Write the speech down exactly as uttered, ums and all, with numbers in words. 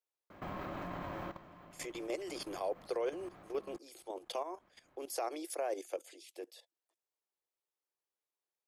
Für die männlichen Hauptrollen wurden Yves Montand und Sami Frey verpflichtet.